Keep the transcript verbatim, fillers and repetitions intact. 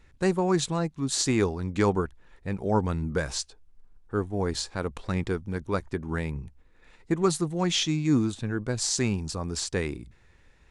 They've always liked Lucille and Gilbert and Ormond best." Her voice had a plaintive, neglected ring. It was the voice she used in her best scenes on the stage.